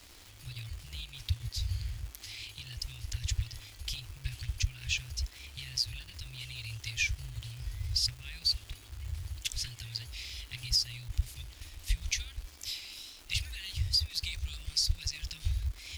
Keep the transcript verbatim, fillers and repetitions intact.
vagy a némítót, illetve a touchpad ki-bekapcsolását jelző ledet, amilyen érintés módon szabályozható. Szerintem ez egy egészen jó pofa feature. És mivel egy szűz gépről van szó, ezért a